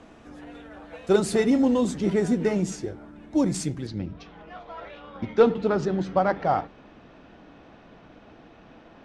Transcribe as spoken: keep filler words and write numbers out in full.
Transferimos-nos de residência, pura e simplesmente. E tanto trazemos para cá